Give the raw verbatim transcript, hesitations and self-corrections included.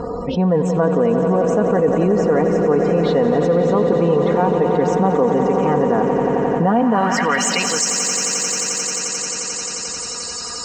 human smuggling who have suffered abuse or exploitation as a result of being trafficked or smuggled into Canada. nine Those who are stateless